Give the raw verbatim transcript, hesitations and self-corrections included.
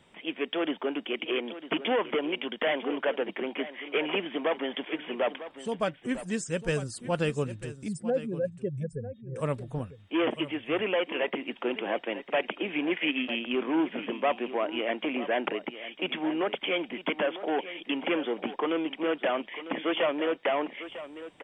if you're told he's going to get in, the two of them need to retire and go look after the green kids and leave Zimbabweans to fix Zimbabwe. So, but if this happens, what are you going to do? It's likely that can happen. Honorable Khumalo. Yes, it is very likely that it's going to happen. But even if he, he rules Zimbabwe for, until he's one hundred, it will not change the status quo in terms of the economic meltdown, the social meltdown.